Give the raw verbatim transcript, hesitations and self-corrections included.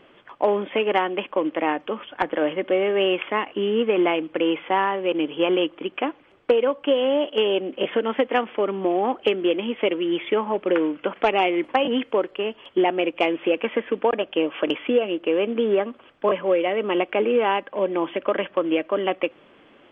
once grandes contratos a través de PDVSA y de la empresa de energía eléctrica, pero que eh, eso no se transformó en bienes y servicios o productos para el país porque la mercancía que se supone que ofrecían y que vendían, pues o era de mala calidad o no se correspondía con la tecnología